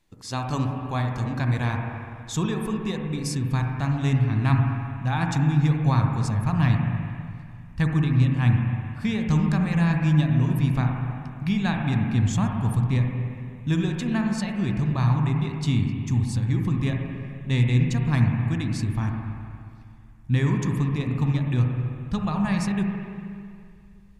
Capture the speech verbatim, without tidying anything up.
Giao thông qua hệ thống camera, số liệu phương tiện bị xử phạt tăng lên hàng năm đã chứng minh hiệu quả của giải pháp này. Theo quy định hiện hành, khi hệ thống camera ghi nhận lỗi vi phạm, ghi lại biển kiểm soát của phương tiện, lực lượng chức năng sẽ gửi thông báo đến địa chỉ chủ sở hữu phương tiện để đến chấp hành quyết định xử phạt. Nếu chủ phương tiện không nhận được, thông báo này sẽ được